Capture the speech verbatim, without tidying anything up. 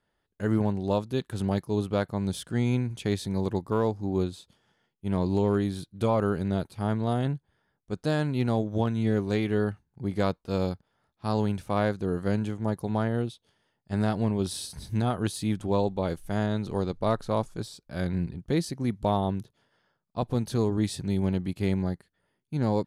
Everyone loved it because Michael was back on the screen chasing a little girl who was, you know, Laurie's daughter in that timeline. But then, you know, one year later, we got the Halloween five, The Revenge of Michael Myers. And that one was not received well by fans or the box office. And it basically bombed up until recently when it became like, you know,